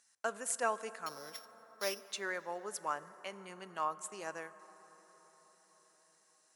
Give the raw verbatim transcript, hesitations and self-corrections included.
Of the stealthy comers, Frank Cheeryble was one and Newman Noggs the other.